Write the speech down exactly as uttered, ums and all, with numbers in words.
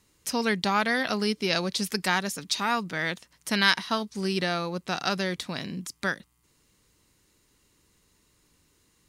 told her daughter, Aletheia, which is the goddess of childbirth, to not help Leto with the other twins' birth.